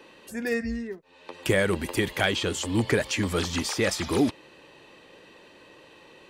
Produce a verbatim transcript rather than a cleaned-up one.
Brasileirinho. Quer obter caixas lucrativas de C S G O?